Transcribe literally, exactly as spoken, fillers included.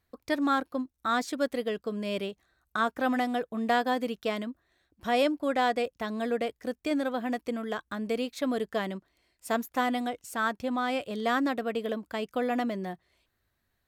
ഡോക്ടർമാർക്കും ആശുപത്രികൾക്കും നേരെ ആക്രമണങ്ങൾ ഉണ്ടാകാതിരിക്കാനും ഭയം കൂടാതെ തങ്ങളുടെ കൃത്യനിർവഹണത്തിനുള്ള അന്തരീക്ഷമൊരുക്കാനും സംസ്ഥാനങ്ങൾ സാധ്യമായ എല്ലാ നടപടികളും കൈക്കൊള്ളണമെന്ന്